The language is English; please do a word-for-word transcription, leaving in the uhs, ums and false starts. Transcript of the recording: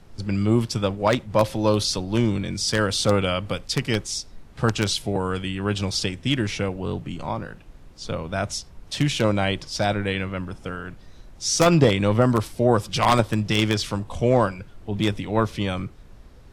has been moved to the White Buffalo Saloon in Sarasota, but tickets purchased for the original State Theater show will be honored. So that's two-show night, Saturday, November third. Sunday, November fourth, Jonathan Davis from Korn will be at the Orpheum.